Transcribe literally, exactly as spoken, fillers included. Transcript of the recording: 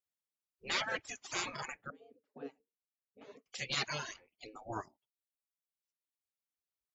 never to come on a grand plan to get on in the world.